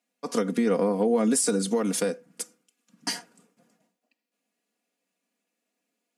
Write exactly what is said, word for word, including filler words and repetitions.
فترة كبيرة، اه هو لسه الأسبوع اللي فات.